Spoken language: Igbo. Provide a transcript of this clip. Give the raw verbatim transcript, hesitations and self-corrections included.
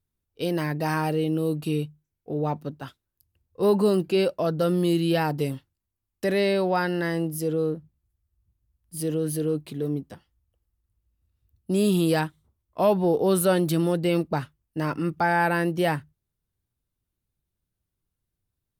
ị na-agagharị n'oge ụwapụta. Ogo nke ọdọ mmiri a dị three one nine zero zero kilomita. N'ihi ya, ọ bụ ụzọ njem dị mkpa na mpaghara ndị a.